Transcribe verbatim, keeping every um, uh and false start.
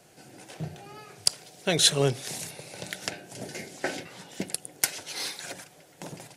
Thanks, Helen.